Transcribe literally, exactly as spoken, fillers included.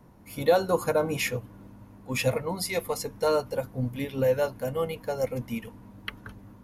Giraldo Jaramillo, cuya renuncia fue aceptada tras cumplir la edad canónica de retiro.